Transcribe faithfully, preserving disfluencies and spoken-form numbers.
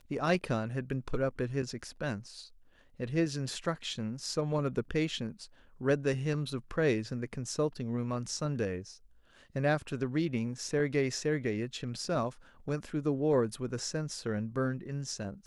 The icon had been put up at his expense. At his instructions, some one of the patients read the hymns of praise in the consulting room on Sundays, and after the reading, Sergei Sergeyitch himself went through the wards with a censer and burned incense.